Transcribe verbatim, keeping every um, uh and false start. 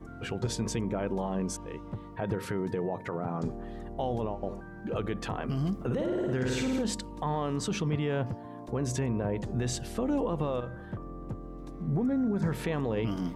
social distancing guidelines. They had their food, they walked around. All in all, a good time. Mm-hmm. Then there surfaced on social media Wednesday night this photo of a woman with her family mm-hmm.